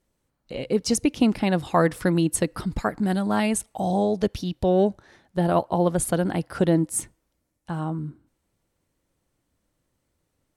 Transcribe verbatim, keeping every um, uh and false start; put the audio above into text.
it just became kind of hard for me to compartmentalize all the people that all, all of a sudden I couldn't, um,